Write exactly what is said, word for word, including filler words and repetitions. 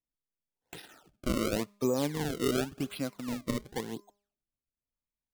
O plano, eu lembro que eu tinha comentado com